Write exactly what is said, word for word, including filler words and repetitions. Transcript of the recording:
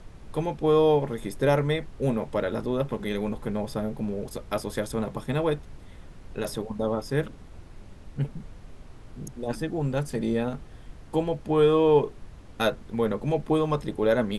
¿Cómo puedo registrarme? Uno, para las dudas, porque hay algunos que no saben cómo usa- asociarse a una página web. La segunda va a ser, la segunda sería, ¿cómo puedo, a- bueno, cómo puedo matricular a mi